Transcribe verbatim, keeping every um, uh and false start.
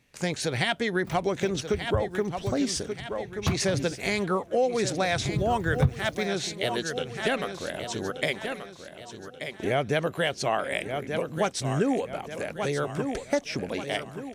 thinks that happy Republicans could grow complacent. She says that anger always lasts longer than happiness, and it's the Democrats who are angry. Yeah, Democrats are angry. But what's new about that? They are perpetually angry.